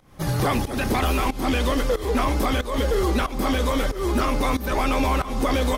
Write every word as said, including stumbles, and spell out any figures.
Come to the para, now, come, come, now, come, come, now, come, come, now, come, the one more, now, come, come.